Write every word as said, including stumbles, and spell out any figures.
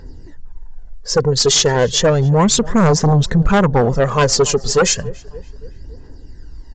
said Missus Shadd, showing more surprise than was compatible with her high social position.